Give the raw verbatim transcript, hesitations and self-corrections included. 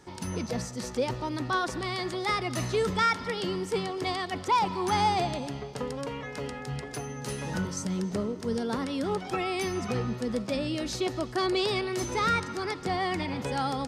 You're just a step on the boss man's ladder, but you got dreams he'll never take away. In the same boat with a lot of your friends, waiting for the day your ship will come in and the tide's gonna turn and it's all